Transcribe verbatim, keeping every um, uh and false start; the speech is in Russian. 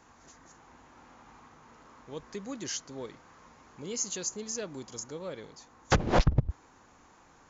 Вот ты будешь твой, мне сейчас нельзя будет разговаривать.